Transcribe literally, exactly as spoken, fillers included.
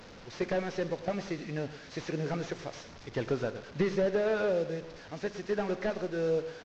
C'est quand même assez important, mais c'est sur une grande surface. Et quelques aides. Des aides, euh, de, en fait c'était dans le cadre de,